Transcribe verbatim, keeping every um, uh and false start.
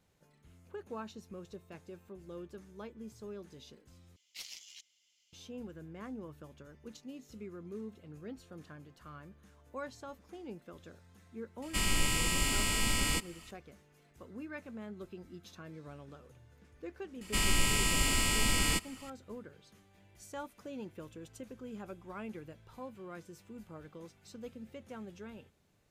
Quick wash is most effective for loads of lightly soiled dishes. Machine with a manual filter, which needs to be removed and rinsed from time to time, or a self-cleaning filter. Your own need to check it, but we recommend looking each time you run a load. There could be big that can cause odors. Self-cleaning filters typically have a grinder that pulverizes food particles so they can fit down the drain.